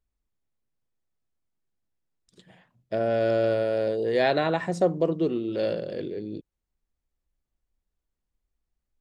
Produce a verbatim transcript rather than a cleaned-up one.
آه يعني على حسب برضو ال ال ال